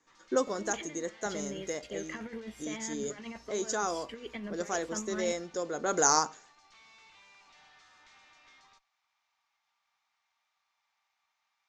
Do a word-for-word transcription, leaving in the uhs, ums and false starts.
lo contatti direttamente e gli dici: ehi ciao, voglio fare questo evento, bla bla bla.